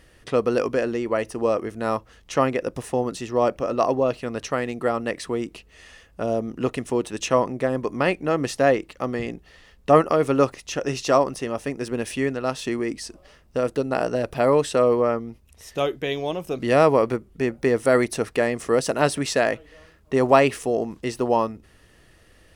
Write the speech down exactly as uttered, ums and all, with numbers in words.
Club a little bit of leeway to work with now. Try and get the performances right. Put a lot of working on the training ground next week. Um, looking forward to the Charlton game. But make no mistake, I mean, don't overlook Ch- this Charlton team. I think there's been a few in the last few weeks that have done that at their peril. So um, Stoke being one of them. Yeah, well, it'll be, be a very tough game for us. And as we say, the away form is the one